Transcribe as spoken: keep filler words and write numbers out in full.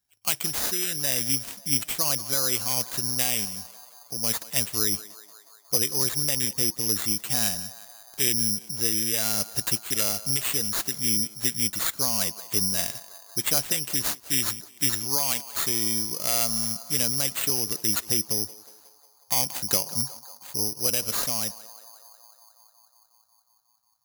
I can see in there you've, you've tried very hard to name almost everybody, or as many people as you can, in the uh, particular missions that you that you describe in there, which I think is is, is right to um, you know make sure that these people aren't forgotten for whatever side